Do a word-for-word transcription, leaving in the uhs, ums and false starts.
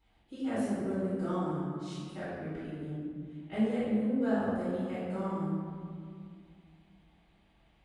He hasn't really gone, she kept repeating, and yet knew well that he had gone.